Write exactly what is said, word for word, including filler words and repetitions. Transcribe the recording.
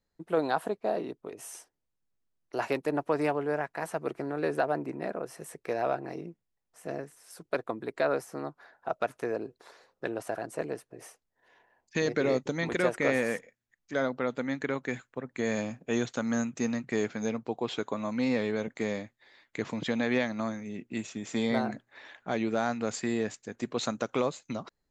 ejemplo, en África, y pues la gente no podía volver a casa porque no les daban dinero, o sea, se quedaban ahí. O sea, es súper complicado esto, ¿no? Aparte del, de los aranceles, pues, Sí, pero eh, también creo muchas cosas. que, claro, pero también creo que es porque ellos también tienen que defender un poco su economía y ver que, que funcione bien, ¿no? Y, y si siguen ayudando así, este tipo Santa Claus, ¿no?